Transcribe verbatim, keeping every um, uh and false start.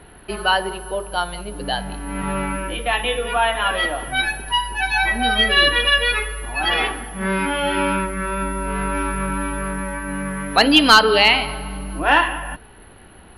बाद रिपोर्ट कामिल बता दी नहीं डांडी डूबा ना आवे जो पंजी मारू है वाह